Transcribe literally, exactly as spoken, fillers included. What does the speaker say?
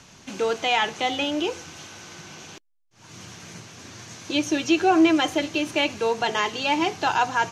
Dough तैयार कर लेंगे। ये सूजी को हमने मसल के इसका एक डो बना लिया है। तो अब हाथ